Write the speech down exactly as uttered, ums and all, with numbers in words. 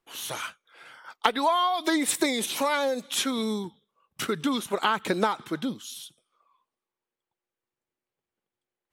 I do all these things trying to produce what I cannot produce.